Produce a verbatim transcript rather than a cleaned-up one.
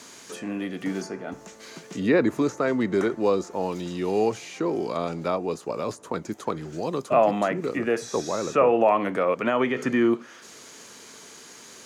opportunity to do this again? Yeah, the first time we did it was on your show, and that was what else? twenty twenty-one or twenty-two? Oh my, that's a while ago. So long ago. But now we get to do